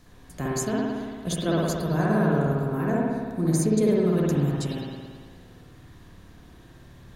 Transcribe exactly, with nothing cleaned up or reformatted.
Estança es troba excavada a la roca mare una sitja d'emmagatzematge.